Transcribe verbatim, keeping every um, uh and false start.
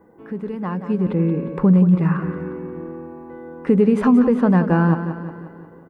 그들의 나귀들을 보내니라. 그들이 성읍에서 나가